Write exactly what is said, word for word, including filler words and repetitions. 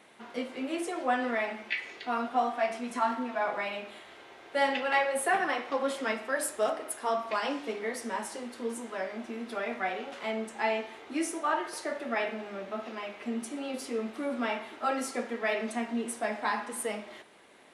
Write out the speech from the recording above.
If in case you're wondering how I'm qualified to be talking about writing, then when I was seven, I published my first book. It's called Flying Fingers, Master the Tools of Learning Through the Joy of Writing. And I used a lot of descriptive writing in my book, and I continue to improve my own descriptive writing techniques by practicing.